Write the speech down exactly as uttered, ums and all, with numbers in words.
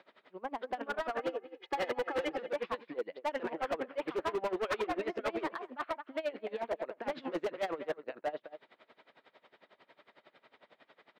ومنها درجة المكونية درجة المكونات بتاعها درجة المكونات بتاعها كل موضوع يجي يسمعوا فيه أصبحت لازم يا مازال غير وزي ما ذكرتهاش